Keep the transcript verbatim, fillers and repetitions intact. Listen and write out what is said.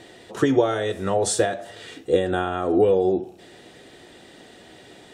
pre-wired and all set, and uh, we'll